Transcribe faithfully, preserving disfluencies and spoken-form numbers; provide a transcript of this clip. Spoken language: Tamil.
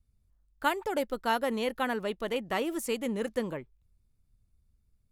கண் துடைப்புக்காக நேர்காணல் வைப்பதை தயவுசெய்து நிறுத்துங்கள்.